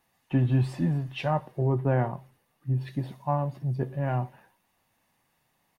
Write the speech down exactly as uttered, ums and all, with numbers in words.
Did you see the chap over there, with his arms in the air?